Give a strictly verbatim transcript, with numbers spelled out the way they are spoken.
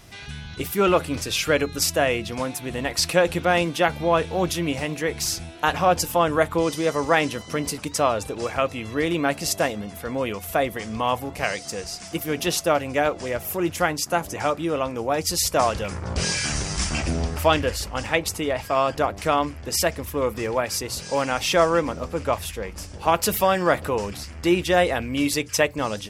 If you're looking to shred up the stage and want to be the next Kurt Cobain, Jack White or Jimi Hendrix, at Hard to Find Records we have a range of printed guitars that will help you really make a statement from all your favourite Marvel characters. If you're just starting out, we have fully trained staff to help you along the way to stardom. Find us on H T F R dot com, the second floor of the Oasis, or in our showroom on Upper Gough Street. Hard to Find Records, D J and music technology.